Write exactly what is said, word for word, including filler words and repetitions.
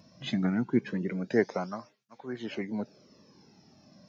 inshingano yo kwicungira umutekano no kuba ijisho ry'umutekano